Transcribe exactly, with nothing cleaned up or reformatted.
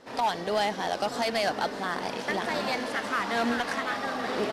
ก่อนด้วยค่ะแล้วก็ค่อยไปแบบ apply ตั้งใจเรียนสาขาเดิมคณะเดิม